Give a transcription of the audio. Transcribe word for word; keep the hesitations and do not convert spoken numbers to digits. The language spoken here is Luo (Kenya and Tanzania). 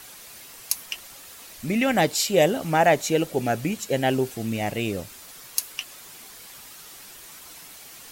Milion achiel mar achiel kuom abich en alufu mia ariyo.